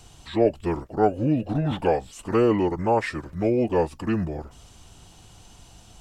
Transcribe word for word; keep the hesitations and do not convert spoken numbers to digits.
Жоктор, Крагул, Гружгаз, Скрелор, Нашир, Нолгаз, Гримбор.